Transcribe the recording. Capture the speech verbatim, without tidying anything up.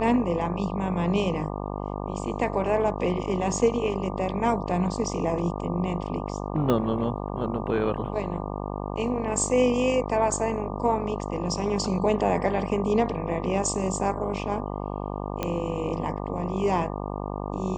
de la misma manera. Me hiciste acordar la, la serie El Eternauta, no sé si la viste en Netflix. No, no, no, no, no podía verla. Bueno, es una serie, está basada en un cómic de los años cincuenta de acá en la Argentina, pero en realidad se desarrolla eh, en la actualidad. Y